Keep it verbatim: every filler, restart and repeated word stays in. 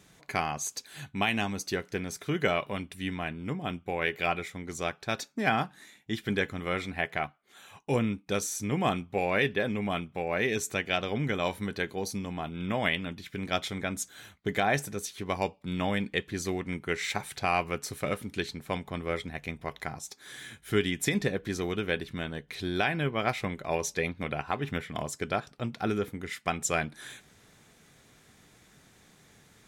Podcast. Mein Name ist Jörg Dennis Krüger und wie mein Nummernboy gerade schon gesagt hat, ja, ich bin der Conversion Hacker. Und das Nummernboy, der Nummernboy, ist da gerade rumgelaufen mit der großen Nummer neun und ich bin gerade schon ganz begeistert, dass ich überhaupt neun Episoden geschafft habe zu veröffentlichen vom Conversion Hacking Podcast. Für die zehnte Episode werde ich mir eine kleine Überraschung ausdenken oder habe ich mir schon ausgedacht und alle dürfen gespannt sein.